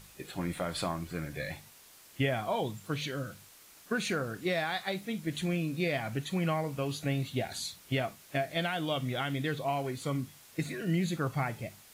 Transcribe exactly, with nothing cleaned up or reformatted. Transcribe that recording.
hit twenty-five songs in a day. Yeah, oh, for sure. For sure. Yeah, I, I think between, yeah, between all of those things, yes. Yep. Uh, and I love music. I mean, there's always some, it's either music or podcast.